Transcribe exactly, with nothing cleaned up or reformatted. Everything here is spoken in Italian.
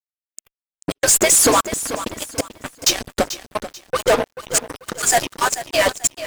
Lo stesso anno, cosa riposa di